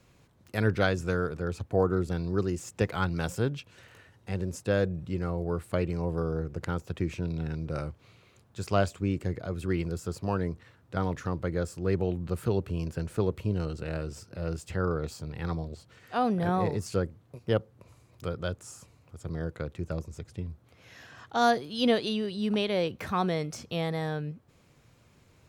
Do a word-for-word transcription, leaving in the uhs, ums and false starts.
energize their, their supporters and really stick on message. And instead, you know, we're fighting over the Constitution. And uh, just last week, I, I was reading this this morning, Donald Trump, I guess, labeled the Philippines and Filipinos as as terrorists and animals. Oh, no. And it's like, yep, that, that's that's America two thousand sixteen. Uh, you know, you, you made a comment, and um,